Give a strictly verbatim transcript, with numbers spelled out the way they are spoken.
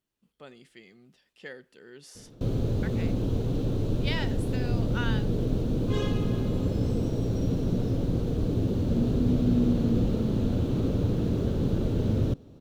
bunny themed characters. Okay. Yeah, so um